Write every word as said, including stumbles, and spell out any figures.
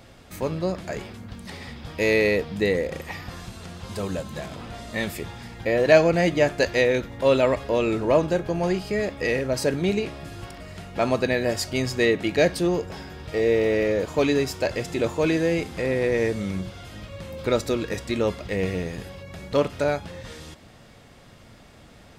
Fondo, ahí. Eh, de Double Down. En fin. Eh, Dragonite ya está. Eh, all, all Rounder, como dije. Eh, va a ser melee. Vamos a tener las skins de Pikachu. Eh, Holiday estilo Holiday. Eh, Crustle estilo eh, torta.